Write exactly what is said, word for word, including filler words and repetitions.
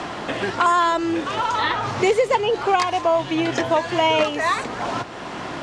Um, this is an incredible, beautiful place.